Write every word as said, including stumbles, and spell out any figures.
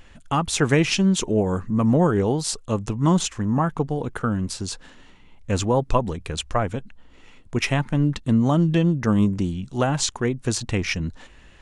observations or memorials of the most remarkable occurrences, as well public as private, which happened in London during the last Great Visitation,